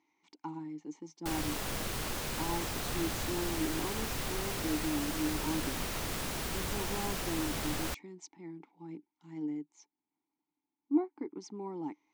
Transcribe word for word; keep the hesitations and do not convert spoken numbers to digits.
eyes as his daughter, eyes which moved slowly and almost blinded around her eyelids, and her well veiled by her transparent white eyelids. Margaret was more like